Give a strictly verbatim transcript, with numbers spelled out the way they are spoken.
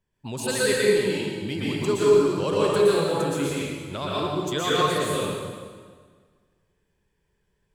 ముసలి వ్యక్తిని మీ ఉద్యోగులు గౌరవించడం చూసి నాకు చిరాకు.